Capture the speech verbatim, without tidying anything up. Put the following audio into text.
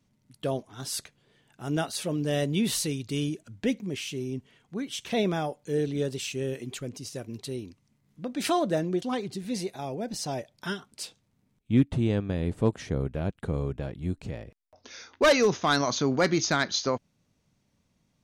Don't ask. And that's from their new C D, Big Machine, which came out earlier this year in twenty seventeen. But before then, we'd like you to visit our website at u t m a folk show dot co dot u k, where you'll find lots of webby type stuff